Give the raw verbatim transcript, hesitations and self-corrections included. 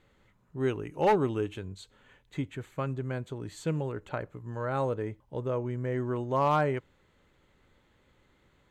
Really, all religions teach a fundamentally similar type of morality, although we may rely